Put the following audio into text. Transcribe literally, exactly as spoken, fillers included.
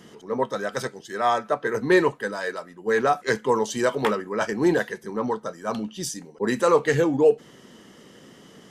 Es una mortalidad que se considera alta, pero es menos que la de la viruela, es conocida como la viruela genuina, que tiene una mortalidad muchísimo. Ahorita lo que es Europa,